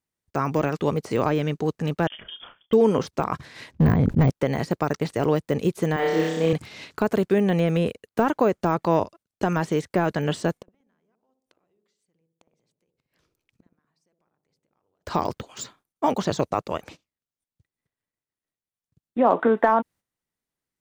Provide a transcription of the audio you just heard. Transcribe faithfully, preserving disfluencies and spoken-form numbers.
Borrell tuomitsi jo aiemmin Putinin tunnustaa näiden separatistialueiden itsenäisyys, niin Katri Pynnöniemi, tarkoittaako tämä siis käytännössä, että haltuunsa? Onko se sotatoimi? Joo, kyllä tämä on